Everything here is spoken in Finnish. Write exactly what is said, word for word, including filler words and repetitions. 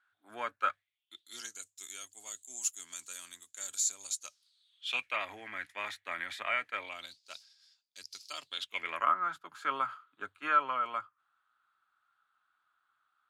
vuotta yritetty ja joku vai kuusikymmentä jo niin käydä sellaista sotaa huumeita vastaan, jossa ajatellaan, että, että tarpeeksi kovilla rangaistuksilla ja kielloilla